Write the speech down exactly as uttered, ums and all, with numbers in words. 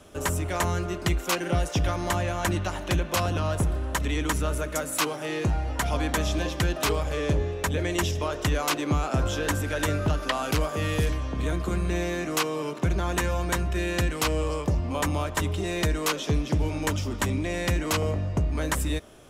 السيكا عندي تنيك في الراس تشكا معايا هاني تحت البالاس دريل وزازا كالسوحي حبي باش نجبد روحي لمنيش فاتي عندي ما ابجل سيكا لين تطلع روحي بيان كون نيرو كبرنا عليهم انتيرو ماما تي كيرو شنجيبو موتشو دينيرو منسي